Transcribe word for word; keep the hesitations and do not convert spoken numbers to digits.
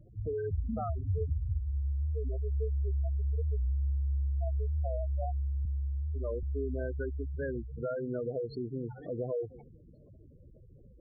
personale una you know, it's been uh, great experience, you know, the whole season as a whole.